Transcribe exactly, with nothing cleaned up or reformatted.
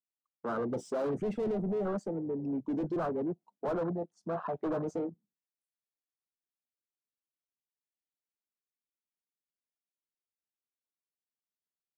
يعني بس يعني مفيش ولا أغنية مثلا من الجداد دول عجبوك ولا أغنية تسمعها كده مثلا؟